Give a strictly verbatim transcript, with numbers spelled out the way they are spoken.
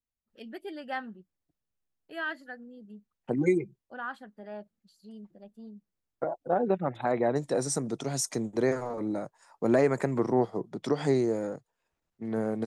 البيت اللي جنبي. ايه عشرة جنيه دي؟ ليه؟ قول عشرة آلاف، عشرين، تلاتين. انا عايز افهم حاجه، يعني انت اساسا بتروح اسكندريه ولا ولا اي مكان بنروحه بتروحي، ن-